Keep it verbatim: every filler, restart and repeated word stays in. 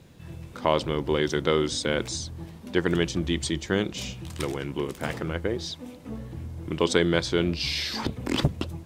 Cosmo Blazer, those sets. Different Dimension Deep Sea Trench. The wind blew a pack in my face. Dulce Message.